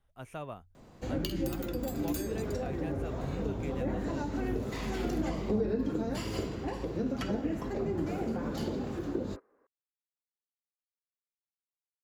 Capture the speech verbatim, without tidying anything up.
असावा. कॉपीराइट कायद्याचा भंग केल्याबद्दल